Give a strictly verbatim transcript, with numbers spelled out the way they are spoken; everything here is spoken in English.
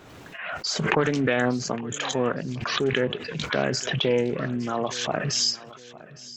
Supporting bands on the tour included It Dies Today and Malefice.